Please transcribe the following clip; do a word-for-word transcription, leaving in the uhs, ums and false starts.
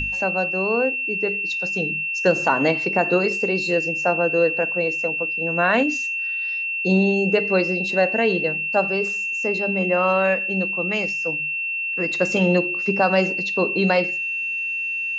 Salvador e, de, tipo assim, descansar, né? Ficar dois, três dias em Salvador para conhecer um pouquinho mais. E depois a gente vai para a ilha. Talvez seja melhor ir no começo, tipo assim, no, ficar mais, tipo, ir mais